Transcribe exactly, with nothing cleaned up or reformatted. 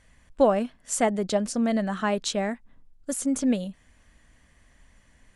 "Boy," said the gentleman in the high chair, "listen to me.